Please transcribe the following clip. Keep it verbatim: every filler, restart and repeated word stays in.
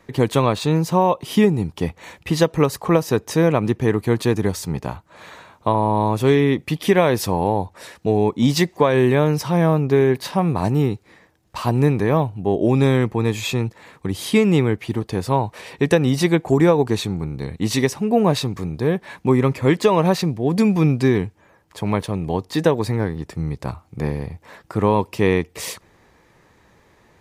결정하신 서희은님께 피자 플러스 콜라 세트 람디페이로 결제해드렸습니다. 어, 저희 비키라에서 뭐 이직 관련 사연들 참 많이 봤는데요. 뭐 오늘 보내주신 우리 희은님을 비롯해서 일단 이직을 고려하고 계신 분들, 이직에 성공하신 분들, 뭐 이런 결정을 하신 모든 분들 정말 전 멋지다고 생각이 듭니다. 네, 그렇게